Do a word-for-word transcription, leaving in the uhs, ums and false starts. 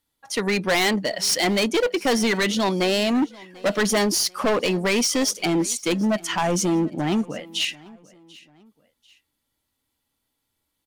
to rebrand this, and they did it because the original name represents, quote, a racist and stigmatizing language.